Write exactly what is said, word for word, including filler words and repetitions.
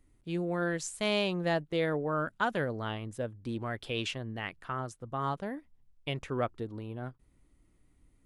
You were saying that there were other lines of demarcation that caused the bother? Interrupted Lena.